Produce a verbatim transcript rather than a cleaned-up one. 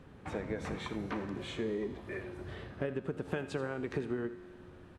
I guess I shouldn't be in the shade. I had to put the fence around it because we were